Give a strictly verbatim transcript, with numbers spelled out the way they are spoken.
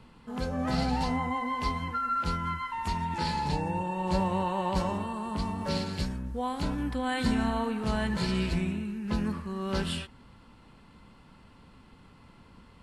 望断遥远的云和水。